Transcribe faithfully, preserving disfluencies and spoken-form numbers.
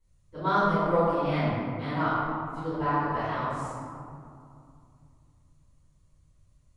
The mom had broken in and up through the back of the house.